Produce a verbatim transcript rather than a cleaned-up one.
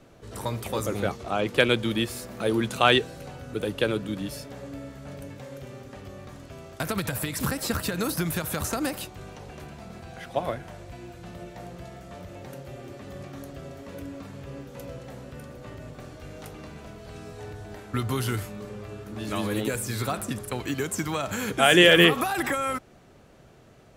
trente-trois secondes. I cannot do this. I will try, but I cannot do this. Attends, mais t'as fait exprès, Tyrkanos, de me faire faire ça, mec? Je crois, ouais. Le beau jeu. Non mais les gars, si je rate, il, tombe, il est au-dessus de moi. Allez, allez.